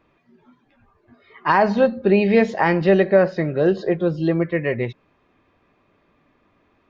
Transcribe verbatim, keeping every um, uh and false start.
As with previous Angelica singles, it was limited edition.